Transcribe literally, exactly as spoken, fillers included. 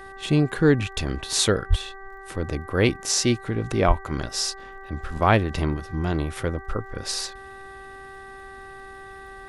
She encouraged him to search for the great secret of the alchemists and provided him with money for the purpose.